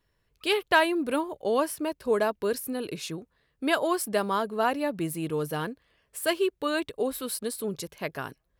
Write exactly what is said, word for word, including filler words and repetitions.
کینٛہہ ٹایِم برونٛہہ اوس مےٚ تھوڑا پٔرسٕنل اِشوٗ مےٚ اوس دٮ۪ماغ واریاہ بِزی روزان صحیح پٲٹھۍ اوسُس نہٕ سوٗنٛچِتھ ہٮ۪کان۔